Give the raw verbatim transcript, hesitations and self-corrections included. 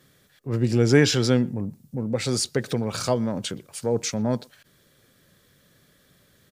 ובגלל זה יש על זה, מולבש איזה ספקטרום רחב מאוד של הפרעות שונות.